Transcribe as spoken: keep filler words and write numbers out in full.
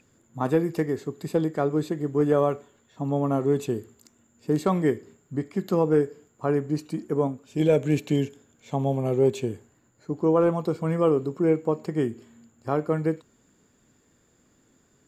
মাঝারি থেকে শক্তিশালী কালবৈশাখী বয়ে যাওয়ার সম্ভাবনা রয়েছে। সেই সঙ্গে বিক্ষিপ্তভাবে ভারী বৃষ্টি এবং শিলাবৃষ্টির সম্ভাবনা রয়েছে। শুক্রবারের মতো শনিবারও দুপুরের পর থেকেই ঝাড়খণ্ডের